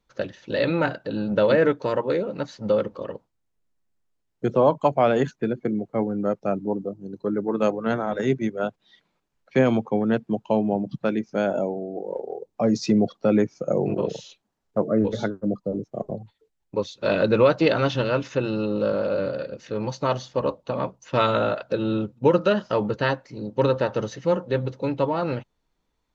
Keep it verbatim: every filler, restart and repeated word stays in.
مختلف، لا إما الدوائر الكهربائية نفس الدوائر الكهربائية. يتوقف على ايه اختلاف المكون بقى بتاع البوردة، يعني كل بوردة بناء على ايه بيبقى فيها مكونات مقاومة مختلفة أو أي سي مختلف أو بص أو أي بص حاجة مختلفة أه. بص آه، دلوقتي انا شغال في ال- في مصنع رسيفرات، تمام. فالبورده او بتاعه البورده بتاعه الرسيفر دي بتكون طبعا